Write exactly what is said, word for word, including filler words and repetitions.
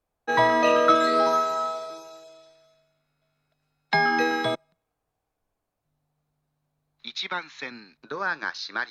いちばん線ドアが閉まり